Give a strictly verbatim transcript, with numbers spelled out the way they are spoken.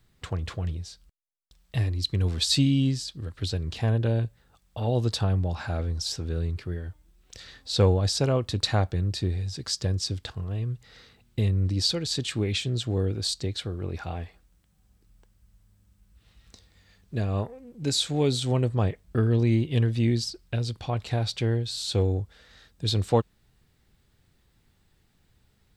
twenty twenties. And he's been overseas, representing Canada, all the time while having a civilian career. So I set out to tap into his extensive time in these sort of situations where the stakes were really high. Now, this was one of my early interviews as a podcaster, so there's unfortunately